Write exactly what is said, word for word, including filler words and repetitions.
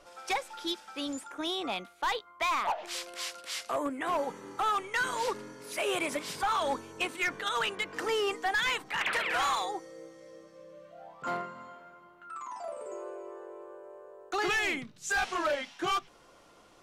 Just keep things clean and fight back. Oh no! Oh no! Say it isn't so! If you're going to clean, then I've got to go! Clean! Separate! Cook!